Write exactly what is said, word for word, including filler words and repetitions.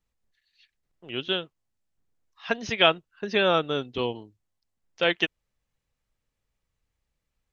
요즘 한 시간? 한 시간은 좀 짧게